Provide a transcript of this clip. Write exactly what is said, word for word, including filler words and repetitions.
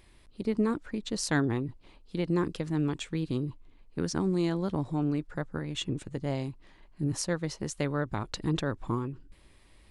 He did not preach a sermon. He did not give them much reading. It was only a little homely preparation for the day and the services they were about to enter upon.